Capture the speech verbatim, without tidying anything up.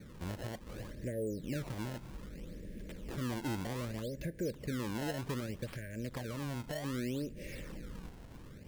นะครับเราไม่สามารถทำอย่างอื่นได้แล้วถ้าเกิดคุณหนุ่มไม่ยอมเป็นเอกสารในการรับเงินก้อนนี้